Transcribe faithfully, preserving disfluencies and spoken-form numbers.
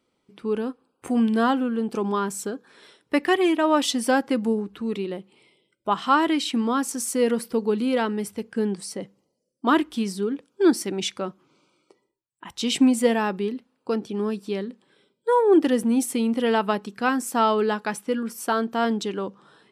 pumnalul într-o masă pe care erau așezate băuturile. Pahare și masă se rostogoliră amestecându-se. Marchizul nu se mișcă. Acești mizerabili, continuă el, nu au îndrăznit să intre la Vatican sau la castelul Sant'Angelo,